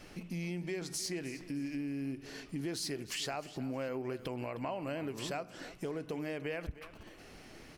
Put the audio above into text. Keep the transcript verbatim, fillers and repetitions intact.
E em vez de ser, em vez de ser fechado, como é o leitão normal, não é? Fechado, é o leitão é aberto.